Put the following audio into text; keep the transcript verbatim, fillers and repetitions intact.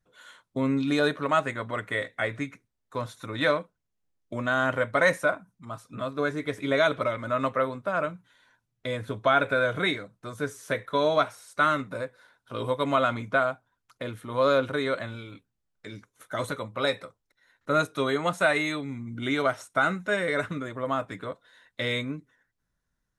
un lío diplomático porque Haití construyó una represa, más, no te voy a decir que es ilegal, pero al menos no preguntaron, en su parte del río. Entonces secó bastante, redujo como a la mitad el flujo del río en el, el cauce completo. Entonces tuvimos ahí un lío bastante grande diplomático en